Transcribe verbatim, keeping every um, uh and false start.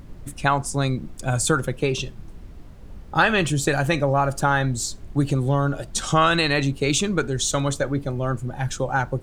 counseling uh, certification. I'm interested. I think a lot of times we can learn a ton in education, but there's so much that we can learn from actual application.